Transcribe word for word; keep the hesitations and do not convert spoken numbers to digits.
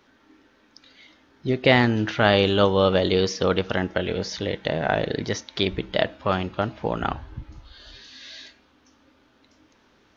You can try lower values or different values later. I'll just keep it at zero point one for now.